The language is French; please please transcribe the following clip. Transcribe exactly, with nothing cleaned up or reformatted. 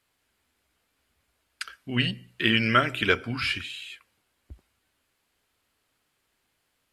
Oui, et une main qui l'a bouché.